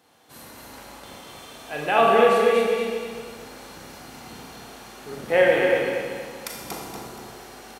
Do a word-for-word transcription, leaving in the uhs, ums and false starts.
And now here's me preparing.